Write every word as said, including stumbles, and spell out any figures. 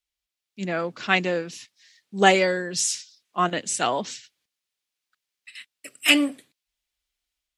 you know, kind of layers on itself. And